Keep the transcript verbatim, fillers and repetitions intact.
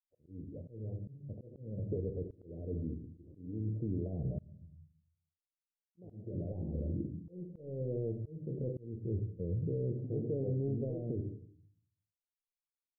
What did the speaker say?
una cosa particolare di Giuliano, ma in generale penso, penso proprio di questo, che c'è un'uva